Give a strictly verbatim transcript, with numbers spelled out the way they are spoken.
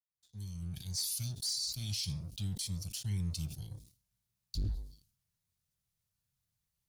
Train is Phelps Station due to the train depot.